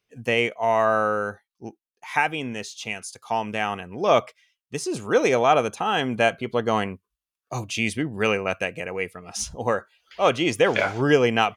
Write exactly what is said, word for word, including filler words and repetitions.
they are having this chance to calm down and look, this is really a lot of the time that people are going, oh, geez, we really let that get away from us. Or, oh, geez, they're yeah. really not